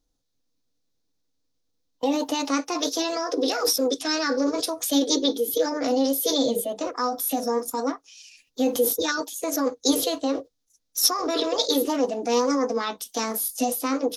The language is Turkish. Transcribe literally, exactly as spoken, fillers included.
Evet, evet, hatta bir kere ne oldu biliyor musun? Bir tane ablamın çok sevdiği bir diziyi onun önerisiyle izledim. Altı sezon falan. Ya diziyi altı sezon izledim. Son bölümünü izlemedim. Dayanamadım artık, yani streslendim.